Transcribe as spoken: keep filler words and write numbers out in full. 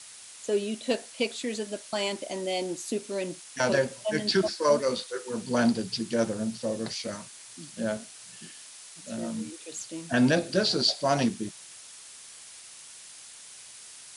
So you took pictures of the plant and then superimposed Yeah, they're, they're two photos that were blended together in Photoshop. Mm-hmm. Yeah. That's um, really interesting. And th this is funny because